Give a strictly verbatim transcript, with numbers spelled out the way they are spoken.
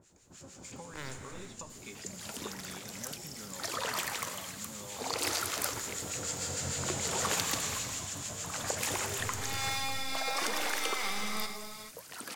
Reported early suffocation in the American Journal of Mineral.